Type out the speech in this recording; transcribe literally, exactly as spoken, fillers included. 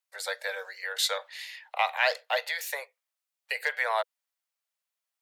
like that every year. So uh, I, I do think it could be a lot